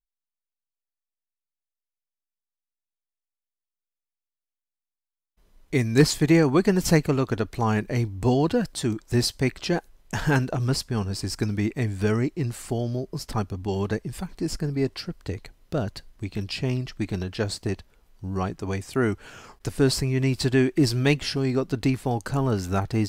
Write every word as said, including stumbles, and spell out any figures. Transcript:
In this video we're going to take a look at applying a border to this picture, and I must be honest, it's going to be a very informal type of border. In fact, it's going to be a triptych, but we can change, we can adjust it right the way through. The first thing you need to do is make sure you got the default colors, that is